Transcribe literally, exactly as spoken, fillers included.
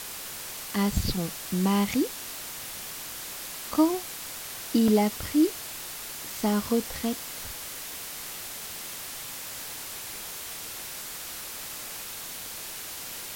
à son mari quand il a pris sa retraite.